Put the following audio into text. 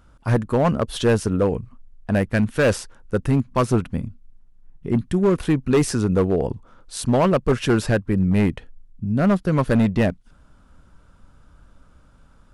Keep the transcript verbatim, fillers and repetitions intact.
I had gone upstairs alone, and I confess the thing puzzled me. In two or three places in the wall, small apertures had been made, none of them of any depth.